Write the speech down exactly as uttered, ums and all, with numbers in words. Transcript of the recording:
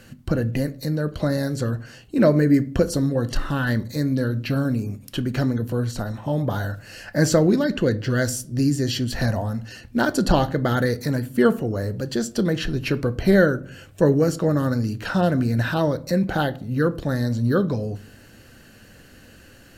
put a dent in their plans, or, you know, maybe put some more time in their journey to becoming a first-time home buyer. And so we like to address these issues head on, not to talk about it in a fearful way, but just to make sure that you're prepared for what's going on in the economy and how it impacts your plans and your goals.